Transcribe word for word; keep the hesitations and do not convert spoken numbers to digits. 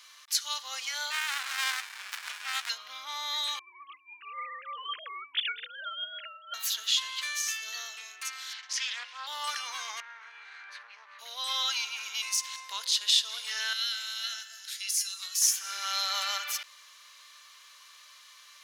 تو باید به ما عطر شکستت زیر بارون توی پاییز با چشای خیس بستت